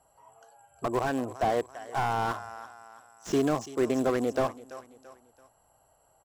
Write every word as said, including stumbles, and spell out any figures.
Baguhan kahit uh, sino pwedeng gawin ito.